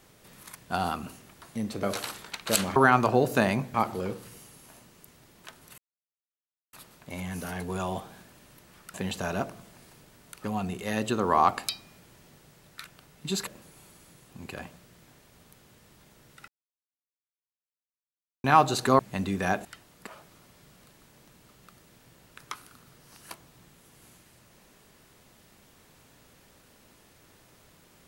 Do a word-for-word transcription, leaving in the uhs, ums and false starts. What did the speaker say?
um, into the demo. Around the whole thing, hot glue. And I will finish that up. Go on the edge of the rock. Just, okay. Now I'll just go and do that.